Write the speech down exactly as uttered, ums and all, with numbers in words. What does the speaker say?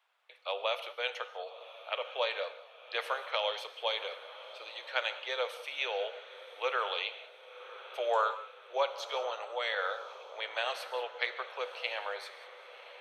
a left ventricle out of Play-Doh, different colors of Play-Doh, so that you kind of get a feel, literally, for what's going where. We mount some little paperclip cameras